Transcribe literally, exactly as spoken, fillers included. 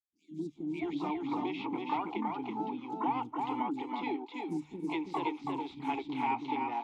yourself permission to market to who you want to market to, instead of, instead of kind of casting that